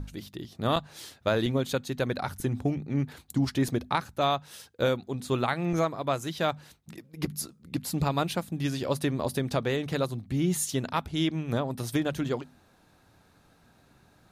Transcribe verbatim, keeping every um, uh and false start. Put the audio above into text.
wichtig, ne? Weil Ingolstadt steht da mit achtzehn Punkten, du stehst mit acht da ähm, und so langsam aber sicher gibt's gibt's ein paar Mannschaften, die sich aus dem aus dem Tabellenkeller so ein bisschen abheben, ne? Und das will natürlich auch